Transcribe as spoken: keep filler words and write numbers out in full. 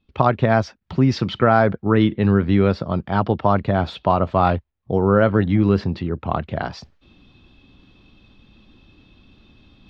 podcast, please subscribe, rate, and review us on Apple Podcasts, Spotify, or wherever you listen to your podcast.